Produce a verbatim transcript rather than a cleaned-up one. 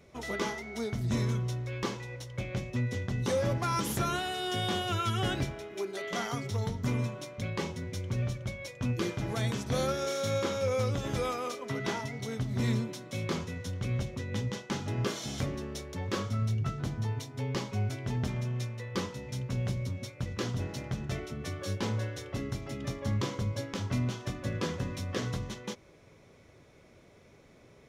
when I'm with you. You're my sun when the clouds roll through. It rains love when I'm with you.